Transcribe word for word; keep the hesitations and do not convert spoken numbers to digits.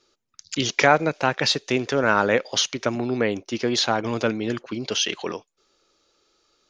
Il Karnataka settentrionale ospita monumenti che risalgono ad almeno il quinto secolo.